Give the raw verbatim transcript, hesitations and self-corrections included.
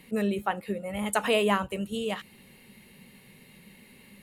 เงินรีฟันคืนแน่ๆจะพยายามเต็มที่อะ